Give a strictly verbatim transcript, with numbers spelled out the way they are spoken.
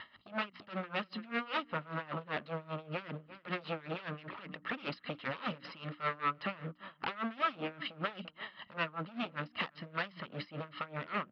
You might spend the rest of your life overall without doing any good, but as you are young and quite the prettiest creature I have seen for a long time, I will marry you if you like, and I will give you those cats and mice that you see them for your own.